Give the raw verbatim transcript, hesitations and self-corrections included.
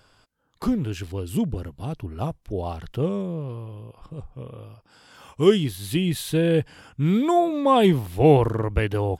Când își văzu bărbatul la poartă, îi zise: "Nu mai vorbe de o